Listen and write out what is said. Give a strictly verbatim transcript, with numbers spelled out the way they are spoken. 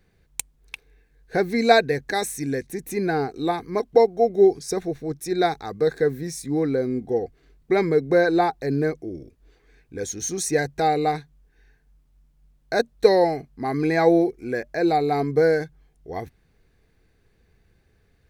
Xevi la ɖeka si le titina la mekpɔ gogo seƒoƒoti la abe xevi siwo le ŋgɔ kple megbe la ene o. Le susu sia ta la, etɔ mamlɛawo le elalam be wòa